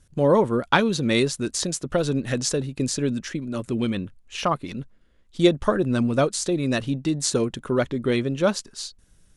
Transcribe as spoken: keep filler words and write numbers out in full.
Moreover, I was amazed that since the president had said he considered the treatment of the women shocking, he had pardoned them without stating that he did so to correct a grave injustice.